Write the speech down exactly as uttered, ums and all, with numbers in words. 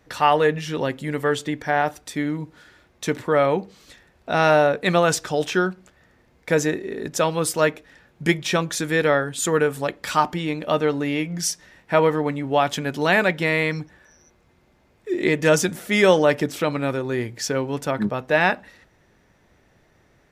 college, like university path to to pro. Uh, M L S culture, because it, it's almost like big chunks of it are sort of like copying other leagues. However, when you watch an Atlanta game, it doesn't feel like it's from another league. So we'll talk about that.